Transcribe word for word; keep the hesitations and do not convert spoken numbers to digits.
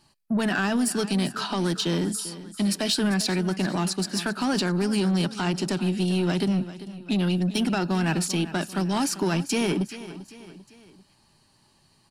when I was looking at colleges, and especially when I started looking at law schools, because for college I really only applied to W V U. I didn't, you know, even think about going out of state, but for law school I did.